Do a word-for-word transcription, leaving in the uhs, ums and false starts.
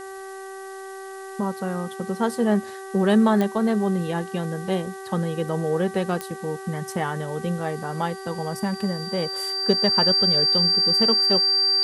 맞아요. 저도 사실은 오랜만에 꺼내 보는 이야기였는데 저는 이게 너무 오래돼 가지고 그냥 제 안에 어딘가에 남아 있다고만 생각했는데 그때 가졌던 열정도 또 새록새록